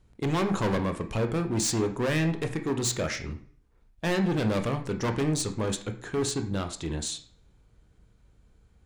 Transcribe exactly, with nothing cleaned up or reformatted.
In one column of a paper we see a grand ethical discussion, and in another the droppings of most accursed nastiness.